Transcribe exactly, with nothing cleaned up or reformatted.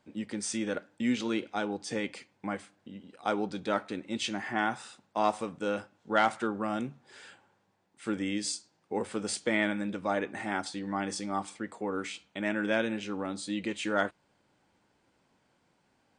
you can see that usually I will take my, I will deduct an inch and a half off of the rafter run for these, or for the span, and then divide it in half, so you're minusing off three quarters, and enter that in as your run, so you get your